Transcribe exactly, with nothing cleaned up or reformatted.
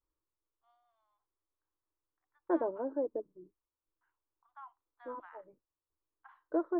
อืมก็เจแต่แต่อแบบก็เคยเจอคุณต้องเจอว่าหมาก็เคย